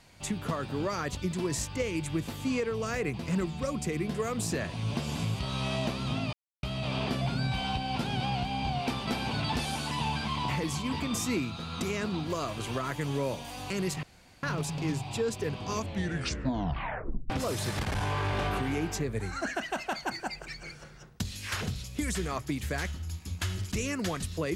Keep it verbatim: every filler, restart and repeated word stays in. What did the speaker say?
two-car garage into a stage with theater lighting and a rotating drum set. As you can see, Dan loves rock and roll, and his house is just an offbeat explosive creativity. Here's an offbeat fact. Dan once played